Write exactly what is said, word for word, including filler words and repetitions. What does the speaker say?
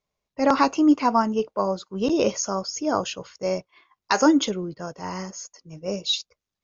به راحتی میتوان یک بازگویهی احساسی آشفته از آنچه روی داده است نوشت.